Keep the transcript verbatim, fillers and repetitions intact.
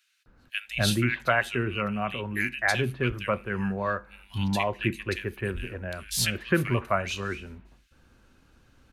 And these factors are not only additive, but they're more multiplicative in a, in a simplified version.